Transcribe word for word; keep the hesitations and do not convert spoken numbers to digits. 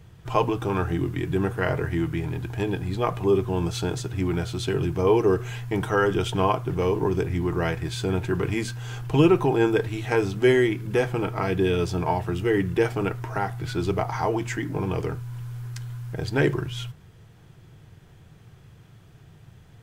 Republican or he would be a Democrat or he would be an independent. He's not political in the sense that he would necessarily vote or encourage us not to vote or that he would write his senator, but he's political in that he has very definite ideas and offers very definite practices about how we treat one another as neighbors.